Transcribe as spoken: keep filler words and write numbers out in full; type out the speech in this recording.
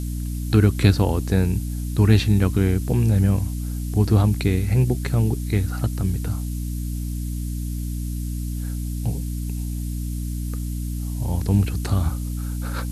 노력해서 얻은 노래 실력을 뽐내며 모두 함께 행복하게 살았답니다. 어, 어, 너무 좋다.